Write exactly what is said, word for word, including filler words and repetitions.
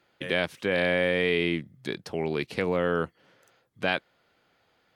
Death Day, Totally Killer. That